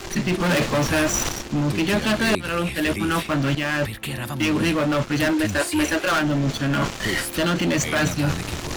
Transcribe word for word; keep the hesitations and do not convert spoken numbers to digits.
Ese tipo de cosas, como que yo trato de agarrar un teléfono cuando ya digo, digo no, pues ya me está, me está trabando mucho, ¿no? Ya no tiene espacio.